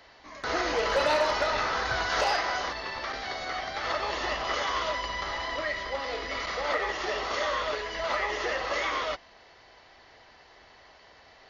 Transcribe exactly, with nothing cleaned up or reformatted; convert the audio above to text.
Who will come out on top? Fight! Which one of these fighters will serve the title?